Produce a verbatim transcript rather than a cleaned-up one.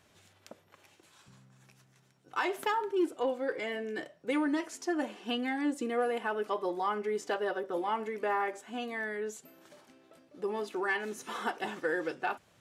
I found these over in, they were next to the hangers, you know, where they have like all the laundry stuff. They have like the laundry bags, hangers, the most random spot ever, but that's